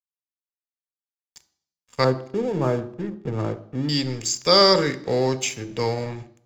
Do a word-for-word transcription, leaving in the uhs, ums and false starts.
хочу найти кинофильм старый отчий дом